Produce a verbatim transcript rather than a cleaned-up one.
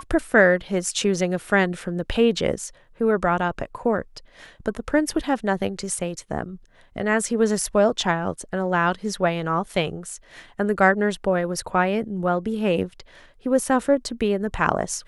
preferred his choosing a friend from the pages who were brought up at court, but the prince would have nothing to say to them, and as he was a spoilt child and allowed his way in all things, and the gardener's boy was quiet and well behaved, he was suffered to be in the palace,